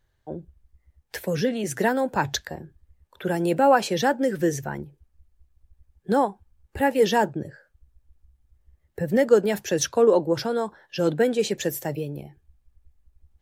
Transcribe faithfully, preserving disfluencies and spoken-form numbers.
Tworzyli zgraną paczkę, która nie bała się żadnych wyzwań. No, prawie żadnych. Pewnego dnia w przedszkolu ogłoszono, że odbędzie się przedstawienie.